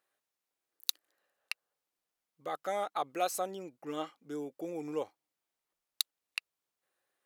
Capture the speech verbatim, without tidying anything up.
Bakãa abla sani ngwulan be okòngo nu lɔ.